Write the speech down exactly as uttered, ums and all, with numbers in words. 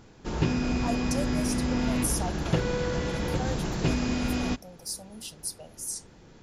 I did this to prevent cycling and encourage quick movement through the solution space.